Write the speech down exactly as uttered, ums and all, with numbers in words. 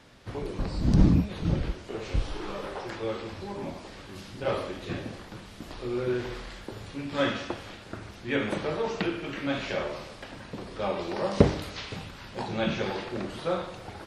Здравствуйте. Значит, верно сказал, что это только начало договора, это начало курса.